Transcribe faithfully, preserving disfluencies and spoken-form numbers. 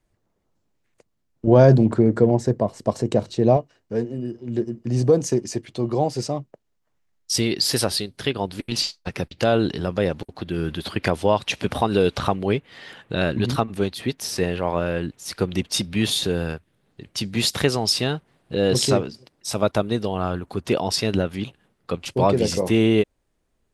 Ouais, donc euh, commencer par, par ces quartiers-là. Euh, L- Lisbonne, c'est c'est plutôt grand, c'est ça? C'est, c'est ça, c'est une très grande ville, c'est la capitale, et là-bas, il y a beaucoup de, de trucs à voir. Tu peux prendre le tramway, euh, le Mhm. tram vingt-huit, c'est genre, euh, c'est comme des petits bus, euh, des petits bus très anciens. Euh, Ok, ça, ça va t'amener dans la- le côté ancien de la ville, comme tu pourras ok, d'accord. visiter.